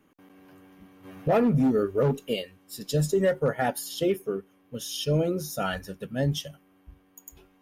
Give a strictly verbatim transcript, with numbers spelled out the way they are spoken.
One viewer wrote in, suggesting that perhaps Schafer was showing signs of dementia.